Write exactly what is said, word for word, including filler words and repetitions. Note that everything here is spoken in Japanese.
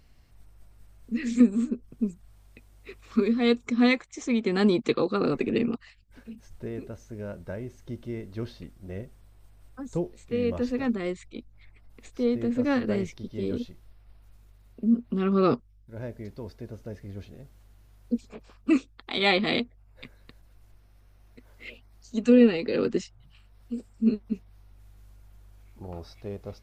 早く、早口すぎて何言ってるか分からなかったけど、今。ステータスが大好き系女子ね、あスとス言いました。テータスが大好き。スステータステータスが大好大好き系女き系。子。んなるほど。これ早く言うと、ステータス大好き女子ね。早い早い。聞き取れないから、私。もうステータス